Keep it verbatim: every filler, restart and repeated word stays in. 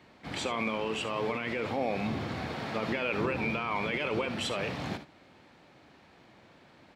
On those uh, when I get home. I've got it written down. They got a website.